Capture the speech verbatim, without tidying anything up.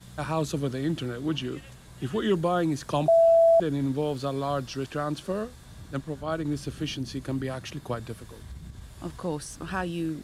a house over the internet, would you? If what you're buying is complex and involves a large risk transfer, then providing this efficiency can be actually quite difficult. Of course. How you